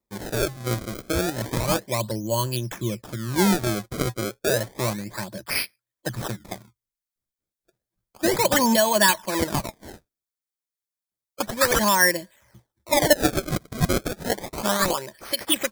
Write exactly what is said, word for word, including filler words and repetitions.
was discerning a heart while belonging to a community of people all forming habits at the same time. Here's what we know about forming habits. It's really hard. It's time. sixty